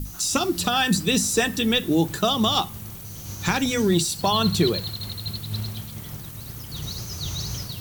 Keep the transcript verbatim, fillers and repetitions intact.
Sometimes this sentiment will come up. How do you respond to it?